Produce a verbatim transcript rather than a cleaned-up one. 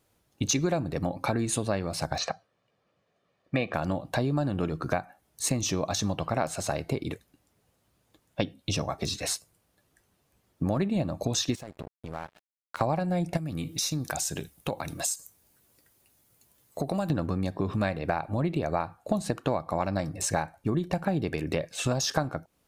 いちグラム でも軽い素材を探した。メーカーのたゆまぬ努力が選手を足元から支えている。はい、以上が記事です。モレリアの公式サイトには、変わらないために進化するとあります。ここまでの文脈を踏まえれば、モレリアはコンセプトは変わらないんですが、より高いレベルで素足感覚